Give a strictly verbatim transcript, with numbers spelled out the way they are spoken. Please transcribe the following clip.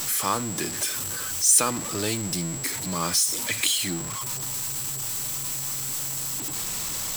funded, some lending must occur.